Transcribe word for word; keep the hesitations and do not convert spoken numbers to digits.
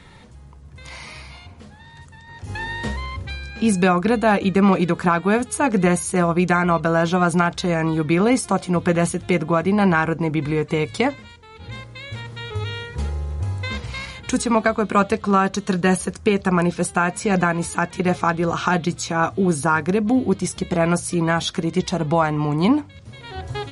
Iz Beograda idemo i do Kragujevca, gde se ovih dana obeležava značajan jubilej, sto pedeset pet godina Narodne biblioteke. Čućemo kako je protekla četrdeset peta manifestacija Dani satire Fadila Hadžića u Zagrebu. Utiske prenosi naš kritičar Bojan Munjin.